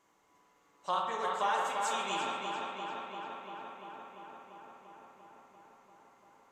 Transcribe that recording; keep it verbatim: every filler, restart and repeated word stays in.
Popular Classic T V.